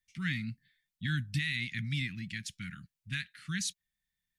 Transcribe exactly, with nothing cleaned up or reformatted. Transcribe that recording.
spring, your day immediately gets better. That crisp